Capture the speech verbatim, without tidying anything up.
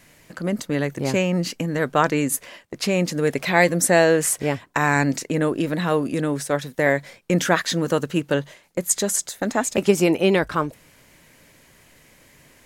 come into me, like the yeah. change in their bodies, the change in the way they carry themselves, yeah. and, you know, even how, you know, sort of their interaction with other people. It's just fantastic. It gives you an inner confidence.